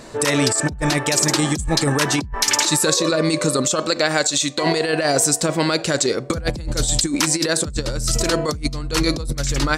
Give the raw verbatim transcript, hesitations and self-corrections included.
Daily smoking that gas, nigga, you smoking Reggie. She said she like me cause I'm sharp like a hatchet. She throw me that ass, it's tough, I might catch it, but I can't catch it too easy, that's watch it. Assist to the bro, he gon' dunk it, go smash it. My